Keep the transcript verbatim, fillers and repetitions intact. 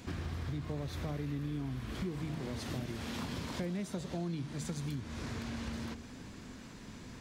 vi povas fari nenion. Kio vi povas fari? Kaj ne estas oni, estas vi.